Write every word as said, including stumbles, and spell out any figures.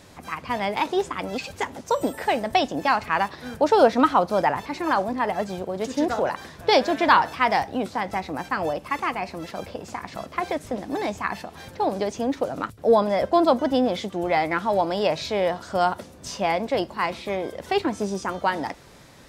打探了，哎 ，Lisa， 你是怎么做你客人的背景调查的？嗯、我说有什么好做的了？他上来我跟他聊几句，我就清楚了。对，就知道他的预算在什么范围，他大概什么时候可以下手，他这次能不能下手，这我们就清楚了嘛。我们的工作不仅仅是读人，然后我们也是和钱这一块是非常息息相关的。